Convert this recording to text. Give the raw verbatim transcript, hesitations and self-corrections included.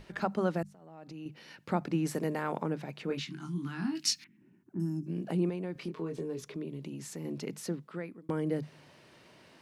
A couple of S L R D properties that are now on evacuation alert. Um, and you may know people within those communities, and it's a great reminder